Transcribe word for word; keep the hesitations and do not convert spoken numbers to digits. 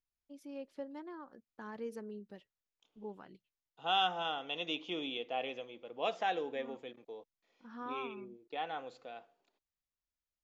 इसी एक फिल्म है ना, तारे जमीन पर, वो वाली। हाँ हाँ, मैंने देखी हुई है तारे ज़मीं पर, बहुत साल हो गए वो हाँ। फिल्म को। ये हाँ। क्या नाम उसका,